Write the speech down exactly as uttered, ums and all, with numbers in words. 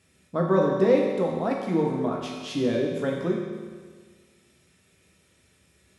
My brother Dave don't like you over much, she added frankly.